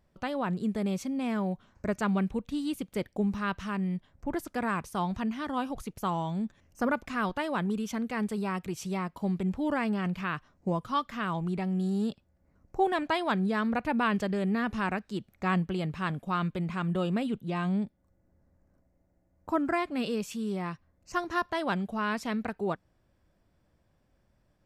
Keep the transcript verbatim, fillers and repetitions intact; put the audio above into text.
ไต้หวันอินเตอร์เนชั่นแนลประจำวันพุธที่ยี่สิบเจ็ดกุมภาพันธ์พุทธศักราชสองพันห้าร้อยหกสิบสองสำหรับข่าวไต้หวันมีดิฉันกาญจยากฤษยาคมเป็นผู้รายงานค่ะหัวข้อข่าวมีดังนี้ผู้นำไต้หวันย้ำรัฐบาลจะเดินหน้าภารกิจการเปลี่ยนผ่านความเป็นธรรมโดยไม่หยุดยั้งคนแรกในเอเชียช่างภาพไต้หวันคว้าแชมป์ประกวด